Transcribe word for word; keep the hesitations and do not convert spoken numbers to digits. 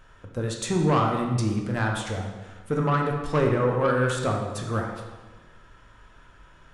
that is too wide and deep and abstract for the mind of Plato or Aristotle to grasp.